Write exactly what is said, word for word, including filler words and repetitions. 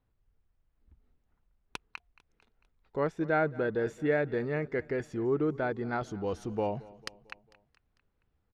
Kɔsiɖa gbe ɖe sia ɖe nye ŋkeke si woɖo da ɖi na subɔsubɔ.